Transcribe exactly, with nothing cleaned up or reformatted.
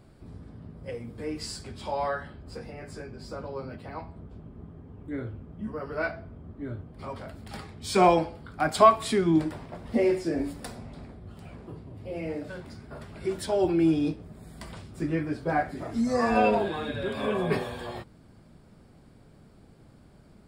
a bass guitar to Hanson to settle an account? Yeah. You remember that? Yeah. Okay. So I talked to Hanson, and he told me to give this back to you. Yeah. Oh my God.